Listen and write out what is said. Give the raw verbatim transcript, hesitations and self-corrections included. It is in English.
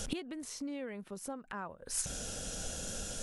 He had been sneering for some hours.